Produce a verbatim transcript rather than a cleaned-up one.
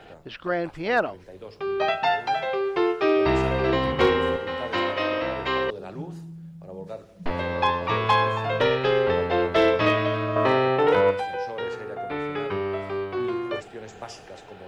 this grand piano. Sensores, aire acondicionado y cuestiones básicas como